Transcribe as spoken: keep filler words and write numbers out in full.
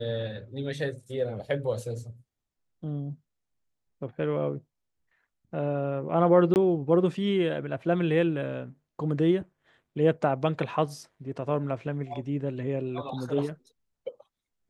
آه، ليه مشاهد كتير، انا بحبه اساسا. مم. طب حلو قوي. آه انا برضو برضو في من الافلام اللي هي الكوميديه، اللي هي بتاع بنك الحظ، دي تعتبر من الافلام الجديده اللي هي انا الكوميديه. خرفت.